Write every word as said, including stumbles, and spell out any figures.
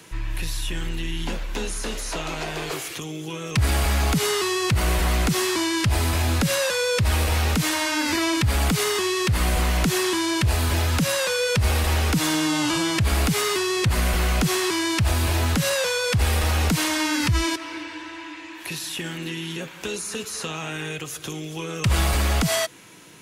'Cause you're on the opposite side of the world. You're on the opposite side of the world.